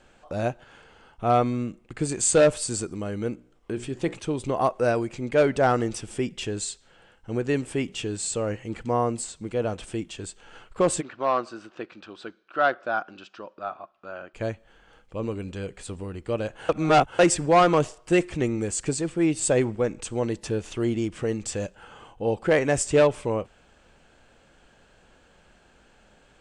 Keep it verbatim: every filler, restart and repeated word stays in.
there um, because it's surfaces at the moment. If your thicker tool's not up there, we can go down into features, and within features, sorry, in commands, we go down to features. Of course, in commands is the thicken tool, so drag that and just drop that up there, okay? But I'm not going to do it because I've already got it. Um, uh, basically, why am I thickening this? Because if we say went to wanted to three D print it or create an S T L for it,